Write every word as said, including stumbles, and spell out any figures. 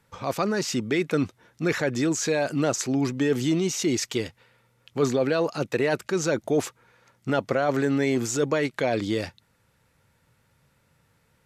Афанасий Бейтон находился на службе в Енисейске, возглавлял отряд казаков, направленный в Забайкалье.